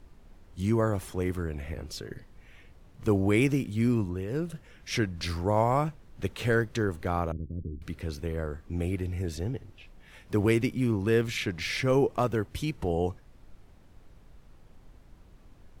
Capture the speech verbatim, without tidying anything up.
You are a flavor enhancer. The way that you live should draw the character of God out of others because they are made in his image. The way that you live should show other people